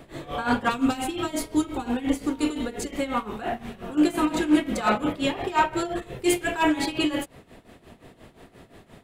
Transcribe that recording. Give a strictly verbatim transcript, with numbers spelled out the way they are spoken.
ग्रामवासी व school convent school के कुछ बच्चे थे वहाँ पर, उनके समक्ष उन्हें जागरूक किया कि आप किस प्रकार नशे की लत